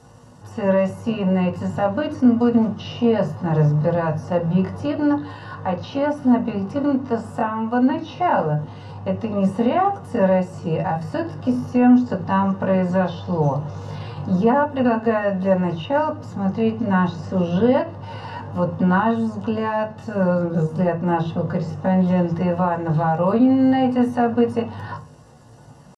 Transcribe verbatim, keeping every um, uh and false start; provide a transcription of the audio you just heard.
Рассеянно эти события, но будем честно разбираться, объективно, а честно, объективно-то с самого начала. Это не с реакцией России, а все-таки с тем, что там произошло. Я предлагаю для начала посмотреть наш сюжет, вот наш взгляд, взгляд нашего корреспондента Ивана Воронина на эти события.